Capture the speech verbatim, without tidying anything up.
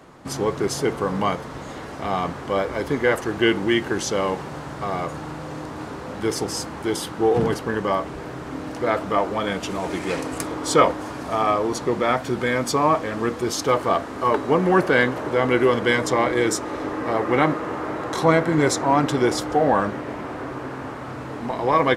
So let this sit for a month. Um, but I think after a good week or so, uh, this will this will only spring about back about one inch and I'll be good. So uh, let's go back to the bandsaw and rip this stuff up. Uh, one more thing that I'm going to do on the bandsaw is uh, when I'm clamping this onto this form, a lot of my